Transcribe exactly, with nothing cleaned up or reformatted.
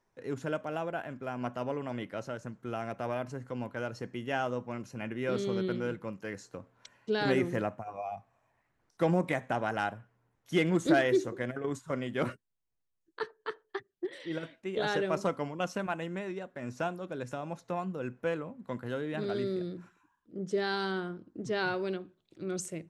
eh, usé la palabra en plan matábalo una mica, ¿sabes? En plan atabalarse es como quedarse pillado, ponerse nervioso, depende Mm, del contexto. Y me dice claro. la pava, ¿cómo que atabalar? ¿Quién usa eso? Que no lo uso ni yo. Y la tía se Claro. pasó como una semana y media pensando que le estábamos tomando el pelo con que yo vivía en Galicia. Mm, ya, ya, bueno, no sé.